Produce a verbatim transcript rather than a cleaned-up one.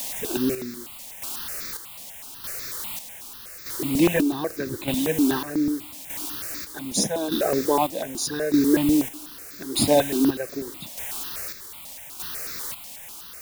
إنجيل النهارده بيكلمنا عن أمثال أو بعض أمثال من أمثال الملكوت.